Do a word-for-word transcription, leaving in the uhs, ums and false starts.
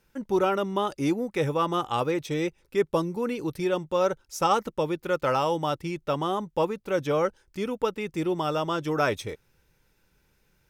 પેરિયાર પુરાણમમાં એવું કહેવામાં આવે છે કે પંગુની ઉથિરમ પર સાત પવિત્ર તળાવોમાંથી તમામ પવિત્ર જળ તિરુપતિ તિરુમાલામાં જોડાય છે.